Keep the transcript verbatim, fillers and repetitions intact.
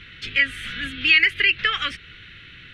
es bien estricto. O